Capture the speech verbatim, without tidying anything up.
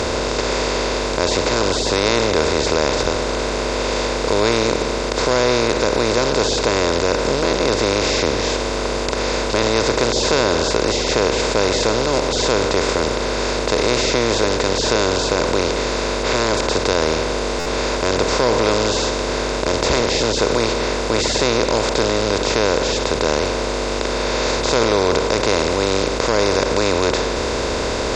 As he comes to the end of his letter, we pray that we'd understand that many of the issues, many of the concerns that this church faces are not so different to issues and concerns that we have today, and the problems and tensions that we, we see often in the church today. So Lord, again, we pray that we would